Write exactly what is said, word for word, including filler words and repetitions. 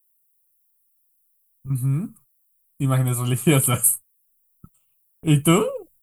Ujú. Imágenes religiosas. ¿Y tú?